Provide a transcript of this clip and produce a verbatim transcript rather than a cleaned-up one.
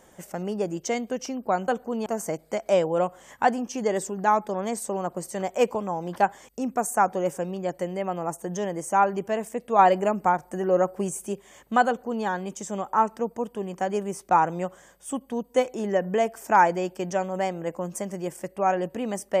per famiglia di centocinquanta al quarantasette euro. Ad incidere sul dato non è solo una questione economica. In passato le famiglie attendevano la stagione dei saldi per effettuare gran parte dei loro acquisti, ma da alcuni anni ci sono altre opportunità di risparmio, su tutte il Black Friday, che già a novembre consente di effettuare le prime spese